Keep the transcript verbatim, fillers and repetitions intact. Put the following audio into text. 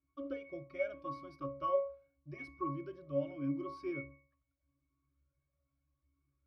Toda e qualquer atuação estatal desprovida de dolo ou erro grosseiro.